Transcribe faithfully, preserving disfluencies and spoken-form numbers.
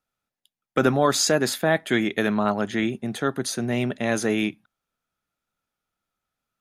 But a more satisfactory etymology interprets the name as a